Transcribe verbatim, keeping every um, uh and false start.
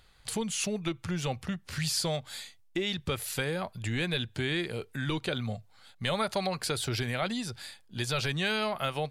Les smartphones sont de plus en plus puissants et ils peuvent faire du N L P euh, localement. Mais en attendant que ça se généralise, les ingénieurs inventent